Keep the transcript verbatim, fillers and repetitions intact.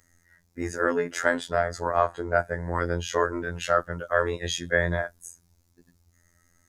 These early trench knives were often nothing more than shortened and sharpened army-issue bayonets.